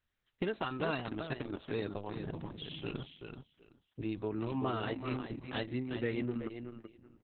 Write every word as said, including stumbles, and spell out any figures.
في ناس عندها يعني مشاكل نفسية طبعا، مش بيقولوا ان هم عايزين عايزين يبينوا